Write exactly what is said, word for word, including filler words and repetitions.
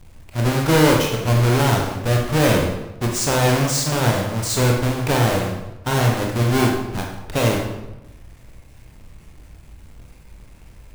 Having gorged upon the lamb their prey, with siren smile and serpent guile, I let the wood pack pay.